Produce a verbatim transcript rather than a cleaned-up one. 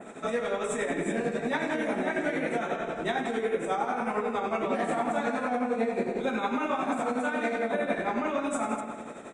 ഞാൻ ചോദിക്കട്ടെ സാറിനോട് നമ്മൾ നമ്മൾ വന്ന് സംസാരിക്കില്ല നമ്മൾ വന്ന് സംസാരിക്കില്ല നമ്മൾ വന്ന്